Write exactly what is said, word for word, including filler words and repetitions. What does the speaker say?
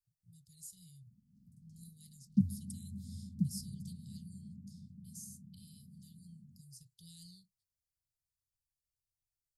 Me parece muy buena su música y su último álbum es eh, un álbum conceptual